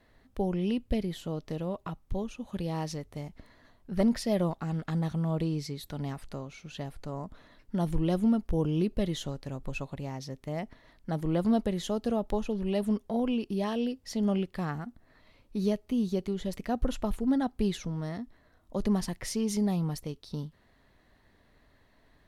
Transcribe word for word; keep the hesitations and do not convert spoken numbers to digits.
πολύ περισσότερο από όσο χρειάζεται. Δεν ξέρω αν αναγνωρίζεις τον εαυτό σου σε αυτό. Να δουλεύουμε πολύ περισσότερο από όσο χρειάζεται. Να δουλεύουμε περισσότερο από όσο δουλεύουν όλοι οι άλλοι συνολικά. Γιατί, γιατί ουσιαστικά προσπαθούμε να πείσουμε ότι μας αξίζει να είμαστε εκεί.